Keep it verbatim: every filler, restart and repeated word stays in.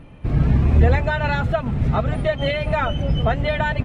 తెలంగాణ రాష్ట్రం అభివృద్ధి ధ్యేయంగా పనిచేయడానికి